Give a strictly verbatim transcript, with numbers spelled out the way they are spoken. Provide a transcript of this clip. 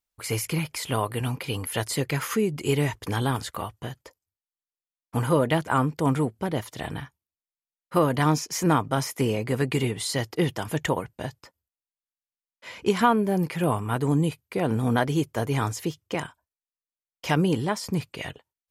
och sig skräckslagen omkring för att söka skydd i det öppna landskapet. Hon hörde att Anton ropade efter henne. Hörde hans snabba steg över gruset utanför torpet. I handen kramade hon nyckeln hon hade hittat i hans ficka. Camillas nyckel,